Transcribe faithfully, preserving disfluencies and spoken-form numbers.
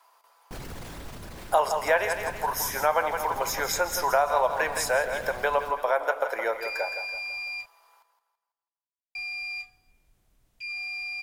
Els diaris proporcionaven informació censurada a la premsa i també la propaganda patriòtica.